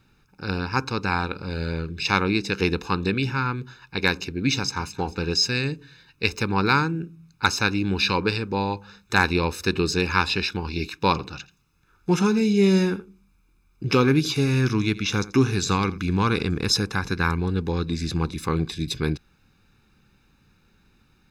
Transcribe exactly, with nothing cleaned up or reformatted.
حتی در شرایط غیر پاندمی هم اگر که به بیش از هفت ماه برسه احتمالاً اثری مشابه با دریافت دوز هر شش ماه یک بار داره. مطالعه جالبی که روی بیش از دو هزار بیمار ام اس تحت درمان با دیزیز مودیفاینگ تریتمنت